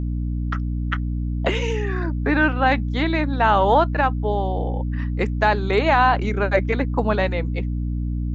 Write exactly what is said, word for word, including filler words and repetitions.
Pero Raquel es la otra, po. Está Lea y Raquel es como la enemiga.